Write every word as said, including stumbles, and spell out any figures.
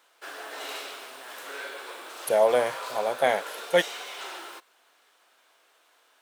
แจ๋วเลยเอาแล้วแต่ก็